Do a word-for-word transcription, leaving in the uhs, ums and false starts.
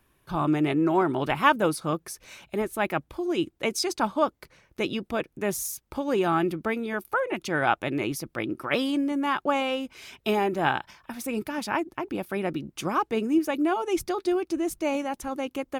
common and normal to have those hooks. And it's like a pulley. It's just a hook that you put this pulley on to bring your furniture up. And they used to bring grain in that way. And uh, I was thinking, gosh, I'd, I'd be afraid I'd be dropping. And he was like, no, they still do it to this day. That's how they get the